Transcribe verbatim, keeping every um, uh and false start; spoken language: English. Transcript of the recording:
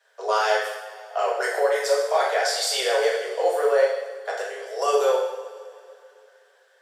live uh, recordings of the podcast. You see that we have a new overlay, got the new logo.